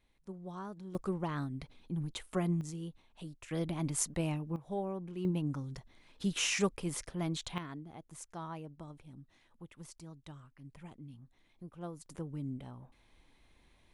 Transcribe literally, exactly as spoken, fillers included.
The wild look around, in which frenzy, hatred, and despair were horribly mingled. He shook his clenched hand at the sky above him, which was still dark and threatening, and closed the window.